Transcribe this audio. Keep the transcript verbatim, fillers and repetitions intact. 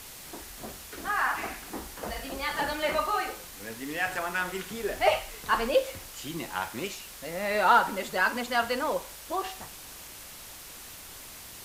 Ah, bună dimineața, domnule Bogoiu. Bună dimineața, madame Vilchilă. Eh, a venit? Cine, Agneș? Eh, Agneș de Agneș de Ardenou, poșta.